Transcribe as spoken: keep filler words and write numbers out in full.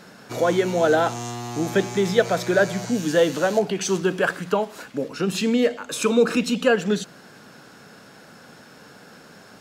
Croyez-moi là, vous vous faites plaisir parce que là du coup vous avez vraiment quelque chose de percutant. Bon, je me suis mis sur mon critical, je me suis...